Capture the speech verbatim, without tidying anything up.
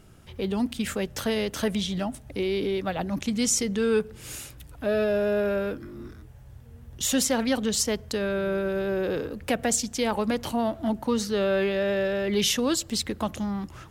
Et donc, il faut être très, très vigilant. Et voilà, donc l'idée, c'est de euh, se servir de cette euh, capacité à remettre en, en cause euh, les choses, puisque quand on,